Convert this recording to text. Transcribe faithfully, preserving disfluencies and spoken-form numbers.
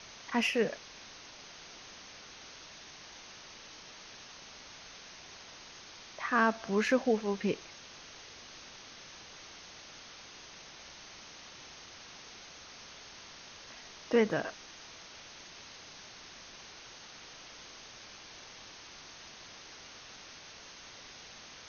它是它不是护肤品。对的。